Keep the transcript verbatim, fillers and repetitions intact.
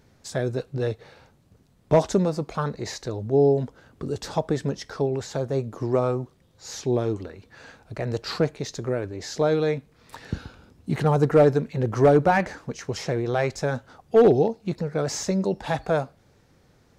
so that the bottom of the plant is still warm, but the top is much cooler, so they grow slowly. Again, the trick is to grow these slowly. You can either grow them in a grow bag, which we'll show you later, or you can grow a single pepper